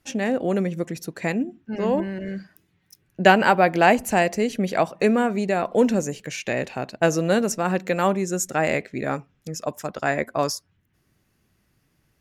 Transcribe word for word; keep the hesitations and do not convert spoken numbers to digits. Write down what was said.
schnell, ohne mich wirklich zu kennen. So. Mhm. Dann aber gleichzeitig mich auch immer wieder unter sich gestellt hat. Also, ne, das war halt genau dieses Dreieck wieder, dieses Opferdreieck aus